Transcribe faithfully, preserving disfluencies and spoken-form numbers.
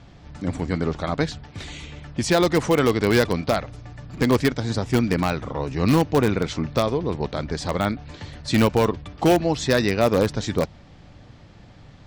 en función de los canapés. Y sea lo que fuere lo que te voy a contar, tengo cierta sensación de mal rollo, no por el resultado, los votantes sabrán, sino por cómo se ha llegado a esta situación.